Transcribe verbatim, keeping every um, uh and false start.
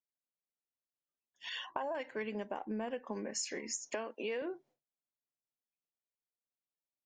I like reading about medical mysteries, don't you?